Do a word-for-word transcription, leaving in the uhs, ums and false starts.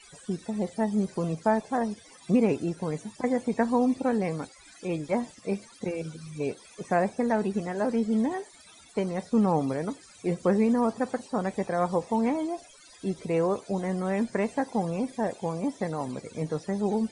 Payasitas, esa es mi funifa, ¿sabes? Mire, y con esas payasitas hubo un problema. Ellas, este, eh, sabes que la original, la original tenía su nombre, ¿no? Y después vino otra persona que trabajó con ella y creó una nueva empresa con esa, con ese nombre. Entonces hubo un